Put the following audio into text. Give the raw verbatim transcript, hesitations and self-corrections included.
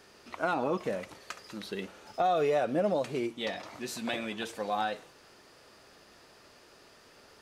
Oh, okay. Let's see. Oh yeah, minimal heat. Yeah, this is mainly just for light.